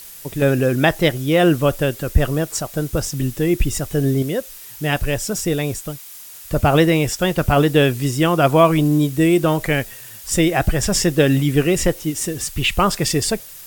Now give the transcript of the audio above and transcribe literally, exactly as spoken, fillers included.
Donc, le, le matériel va te, te permettre certaines possibilités puis certaines limites, mais après ça, c'est l'instinct. Tu as parlé d'instinct, tu as parlé de vision, d'avoir une idée, donc un, c'est après ça, c'est de livrer cette... C'est, puis je pense que c'est ça